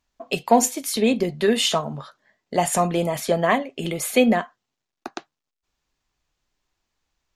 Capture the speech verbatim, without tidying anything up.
est constituée de deux chambres, l'Assemblée nationale et le Sénat.